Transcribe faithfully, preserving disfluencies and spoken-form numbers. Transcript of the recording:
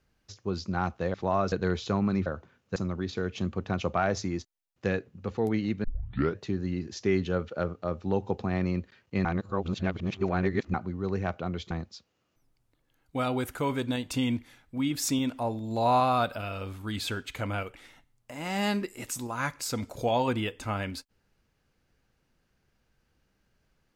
was not there. Flaws that there are so many that's in the research and potential biases that before we even get to the stage of, of, of local planning in we really have to understand. Well, with COVID nineteen, we've seen a lot of research come out, and it's lacked some quality at times.